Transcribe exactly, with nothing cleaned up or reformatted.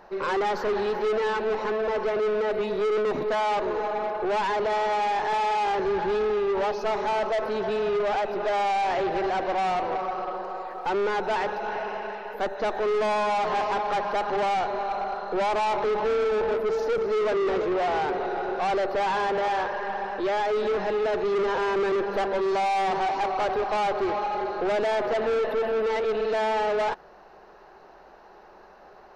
على سيدنا محمد النبي المختار وعلى آله وصحابته وأتباعه الأبرار. أما بعد، فاتقوا الله حق التقوى وراقبوه في السر والنجوى. قال تعالى: يا أيها الذين آمنوا اتقوا الله حق تقاته ولا تموتن إلا وأنتم